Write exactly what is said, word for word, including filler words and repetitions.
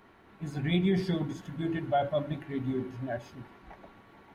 is a radio show distributed by Public Radio International.